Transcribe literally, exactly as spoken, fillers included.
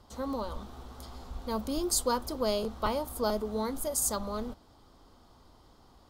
turmoil. Now being swept away by a flood warns that someone